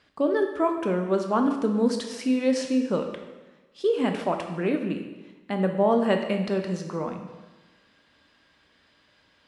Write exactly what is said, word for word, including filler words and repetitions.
Colonel Proctor was one of the most seriously hurt. He had fought bravely, and a ball had entered his groin.